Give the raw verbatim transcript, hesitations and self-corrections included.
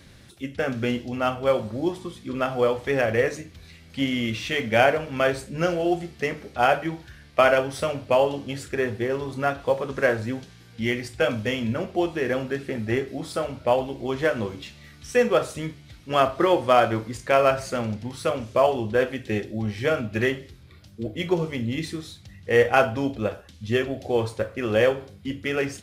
e também o Naruel Bustos e o Naruel Ferrarese, que chegaram, mas não houve tempo hábil para o São Paulo inscrevê-los na Copa do Brasil e eles também não poderão defender o São Paulo hoje à noite. Sendo assim, uma provável escalação do São Paulo deve ter o Jandrei, o Igor Vinícius, é, a dupla Diego Costa e Léo, e pela